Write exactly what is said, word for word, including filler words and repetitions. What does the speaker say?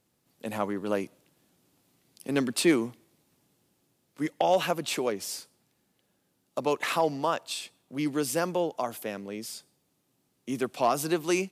in how we relate. And number two, we all have a choice about how much we resemble our families, either positively